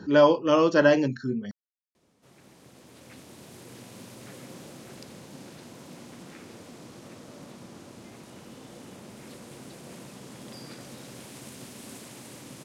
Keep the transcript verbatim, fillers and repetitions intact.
แล้วแล้วเราจะได้เงินคืนไหม